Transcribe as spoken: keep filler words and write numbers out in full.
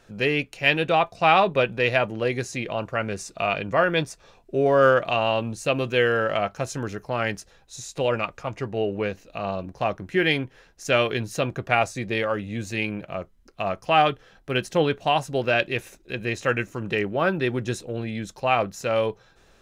They can adopt cloud, but they have legacy on-premise uh, environments, or um, some of their uh, customers or clients still are not comfortable with um, cloud computing. So in some capacity, they are using uh, uh, cloud, but it's totally possible that if they started from day one, they would just only use cloud. So